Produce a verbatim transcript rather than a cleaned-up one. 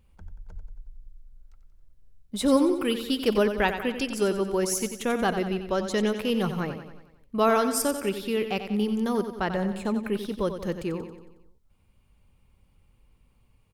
ঝুম কৃষি কেৱল প্ৰাকৃতিক জৈৱ বৈচিত্ৰ্যৰ বাবে বিপদজনকেই নহয়, বৰঞ্চ কৃষিৰ এক নিম্ন উৎপাদনক্ষম কৃষি পদ্ধতিও।